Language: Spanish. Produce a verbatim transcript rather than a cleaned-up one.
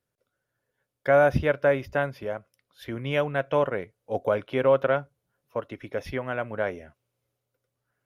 Cada cierta distancia se unía una torre o cualquier otra fortificación a la muralla.